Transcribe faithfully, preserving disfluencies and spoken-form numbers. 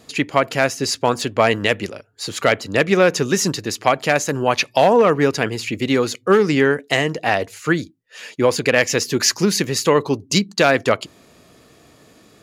History Podcast is sponsored by Nebula. Subscribe to Nebula to listen to this podcast and watch all our real-time history videos earlier and ad-free. You also get access to exclusive historical deep dive documentaries